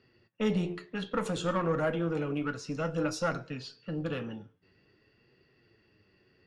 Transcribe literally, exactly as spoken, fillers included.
Eric es profesor honorario de la Universidad de las Artes en Bremen.